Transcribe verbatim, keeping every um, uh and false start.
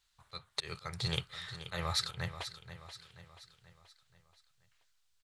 ったっていう感じになりますかね。